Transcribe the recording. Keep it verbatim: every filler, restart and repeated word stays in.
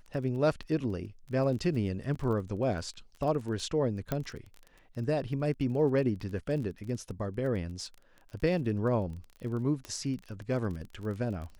Having left Italy, Valentinian, Emperor of the West, thought of restoring the country, and that he might be more ready to defend it against the barbarians, abandoned Rome and removed the seat of the government to Ravenna.